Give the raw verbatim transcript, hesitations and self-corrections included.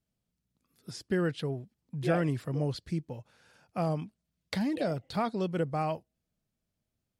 spiritual journey yeah. for most people. Um, kind of talk a little bit about